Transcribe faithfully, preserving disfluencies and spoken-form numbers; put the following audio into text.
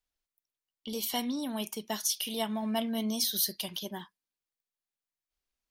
Les familles ont été particulièrement malmenées sous ce quinquennat.